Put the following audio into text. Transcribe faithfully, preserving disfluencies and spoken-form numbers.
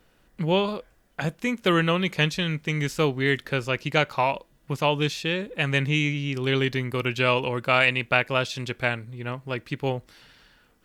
Well, I think the Rurouni Kenshin thing is so weird because like he got caught with all this shit and then he literally didn't go to jail or got any backlash in Japan, you know? Like people